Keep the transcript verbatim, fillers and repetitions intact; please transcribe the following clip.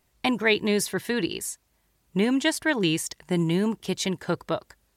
And great news for foodies. Noom just released the Noom Kitchen Cookbook,